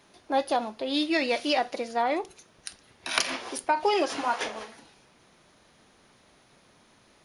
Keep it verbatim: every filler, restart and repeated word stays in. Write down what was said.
натянута. Ее я и отрезаю. И спокойно сматываю.